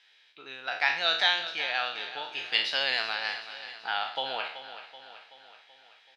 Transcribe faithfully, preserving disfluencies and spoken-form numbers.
หรือการที่เราจ้าง เค แอล หรือพวก Influencer เนี่ยมาโปรโมท